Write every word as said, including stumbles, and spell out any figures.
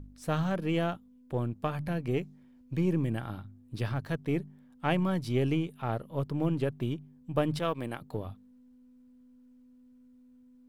ᱥᱟᱦᱟᱨ ᱨᱮᱭᱟᱜ ᱯᱳᱱ ᱯᱟᱦᱴᱟ ᱜᱮ ᱵᱤᱨ ᱢᱮᱱᱟᱜᱼᱟ, ᱡᱟᱦᱟᱸ ᱠᱷᱟᱹᱛᱤᱨ ᱟᱭᱢᱟ ᱡᱤᱭᱟᱹᱞᱤ ᱟᱨ ᱚᱛᱢᱚᱱ ᱡᱟᱹᱛᱤ ᱵᱟᱧᱪᱟᱣ ᱢᱮᱱᱟᱜ ᱠᱚᱣᱟ ᱾